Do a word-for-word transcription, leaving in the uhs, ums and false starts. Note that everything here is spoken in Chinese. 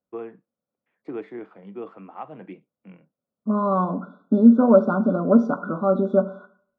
说这个是很一个很麻烦的病，嗯。哦，你一说我想起来，我小时候就是